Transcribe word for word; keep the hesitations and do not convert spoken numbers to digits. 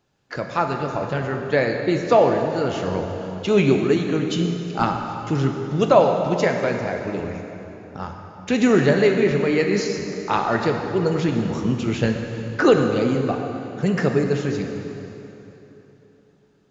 可怕的就好像是在被造人的时候就有了一根筋啊，就是不到不见棺材不留人啊，这就是人类为什么也得死啊，而且不能是永恒之身，各种原因吧，很可悲的事情。